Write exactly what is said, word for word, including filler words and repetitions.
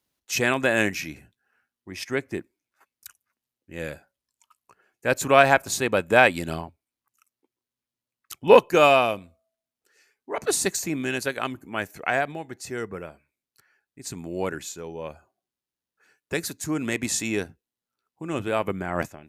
Channel that energy. Restrict it. Yeah. That's what I have to say about that, you know. Look, um, we're up to sixteen minutes. I, I'm my I have more material, but uh, need some water. So uh, thanks for tuning. Maybe see you. Who knows? We'll have a marathon.